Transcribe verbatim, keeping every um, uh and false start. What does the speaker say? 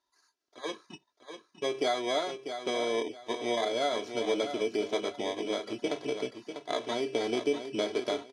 तो क्या हुआ, तो वो आया, उसने बोला कि भाई तेरे साथ अखबार हो गया, ठीक है ठीक है। अब भाई पहले दिन मैं देता